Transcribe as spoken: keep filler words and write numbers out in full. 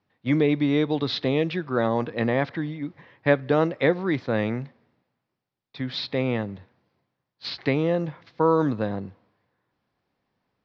You may be able to stand your ground, and after you have done everything, to stand. Stand firm then.